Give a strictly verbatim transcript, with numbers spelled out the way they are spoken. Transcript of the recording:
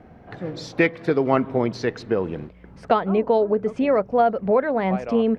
Stick to the one point six billion dollars. Scott Nickel with the Sierra Club Borderlands team